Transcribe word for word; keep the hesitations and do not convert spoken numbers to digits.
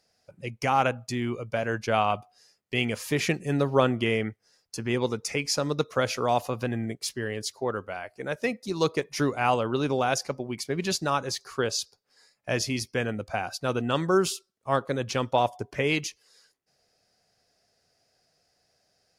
They got to do a better job being efficient in the run game to be able to take some of the pressure off of an inexperienced quarterback. And I think you look at Drew Aller, really the last couple of weeks, maybe just not as crisp as he's been in the past. Now, the numbers aren't going to jump off the page.